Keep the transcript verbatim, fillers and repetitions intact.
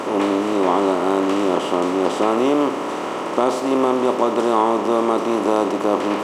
وعلى آله وصحبه وسلم تسليما بقدر عظمة ذاتك في